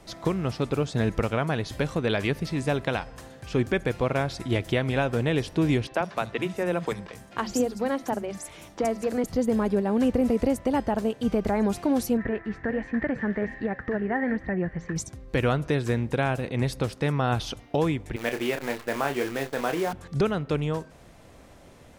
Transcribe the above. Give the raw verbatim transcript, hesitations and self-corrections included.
Con nosotros en el programa El Espejo de la Diócesis de Alcalá. Soy Pepe Porras y aquí a mi lado en el estudio está Patricia de la Fuente. Así es, buenas tardes. Ya es viernes tres de mayo, la una y treinta y tres de la tarde y te traemos como siempre historias interesantes y actualidad de nuestra diócesis. Pero antes de entrar en estos temas, hoy, primer viernes de mayo, el mes de María, don Antonio...